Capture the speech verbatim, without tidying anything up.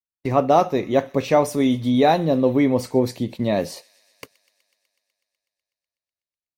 згадати, як почав свої діяння новий московський князь